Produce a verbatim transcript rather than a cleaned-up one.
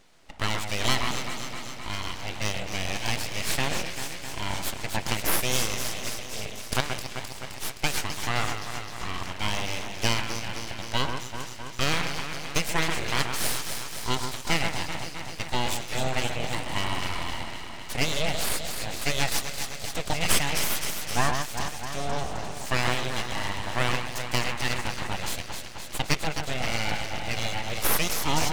Buenos días, uh, me, me Ice Mission, uh, so people can see uh, special farm uh, by Jan Book and different maps of Canada, because during uh, three years, uh, three years, the two commissions worked to find uh, around territories of Canada. So people uh, will see how